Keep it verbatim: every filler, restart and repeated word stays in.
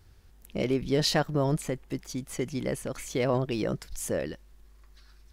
Elle est bien charmante, cette petite, se dit la sorcière en riant toute seule.